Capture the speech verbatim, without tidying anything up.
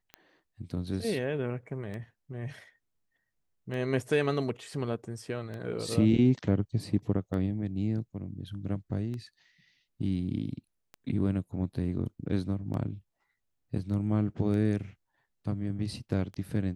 Sí, Entonces, eh, de verdad que me, me, me, me está llamando muchísimo la atención, eh, de verdad. sí, claro que sí, por acá bienvenido. Colombia es un gran país y, y bueno, como te digo, es normal, es normal poder también visitar diferentes